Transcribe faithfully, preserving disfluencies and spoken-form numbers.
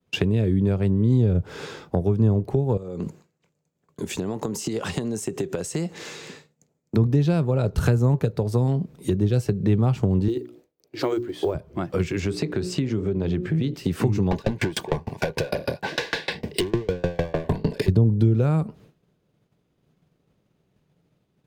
enchaîné à une heure et demie, euh, on revenait en cours, euh, finalement comme si rien ne s'était passé. Donc déjà, voilà, treize ans, quatorze ans, il y a déjà cette démarche où on dit... J'en veux plus. Ouais, ouais. Euh, je, je sais que si je veux nager plus vite, il faut que je m'entraîne plus, quoi, en fait. Euh, et, euh, et donc de là...